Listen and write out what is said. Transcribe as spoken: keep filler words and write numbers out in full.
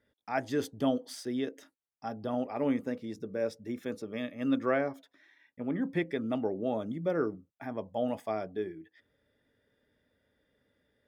I just don't see it. I don't. I don't even think he's the best defensive end in the draft. And when you're picking number one, you better have a bona fide dude.